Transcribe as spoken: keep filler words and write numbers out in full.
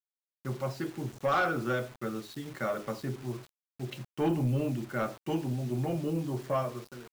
eu passei por várias épocas assim, cara. Eu passei por o que todo mundo, cara, todo mundo no mundo fala da seleção.